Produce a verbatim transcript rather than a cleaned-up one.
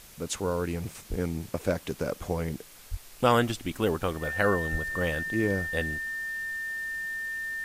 that's were already in, in effect at that point. Well, and just to be clear, we're talking about heroin with Grant. Yeah. And